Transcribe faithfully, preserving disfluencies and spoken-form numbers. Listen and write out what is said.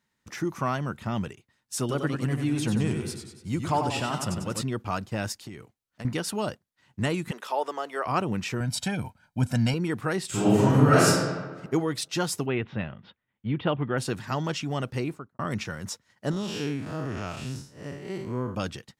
True crime or comedy, celebrity, celebrity interviews, interviews or news, you, you call the shots on what's in your podcast queue. And guess what? Now you can call them on your auto insurance too with the Name Your Price tool from Progressive. It works just the way it sounds. You tell Progressive how much you want to pay for car insurance and budget.